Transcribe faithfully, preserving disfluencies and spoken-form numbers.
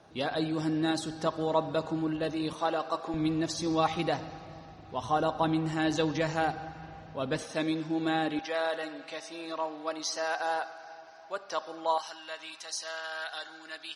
يا أيها الناس اتقوا ربكم الذي خلقكم من نفس واحدة وخلق منها زوجها وبث منهما رجالا كثيرا ونساء واتقوا الله الذي تساءلون به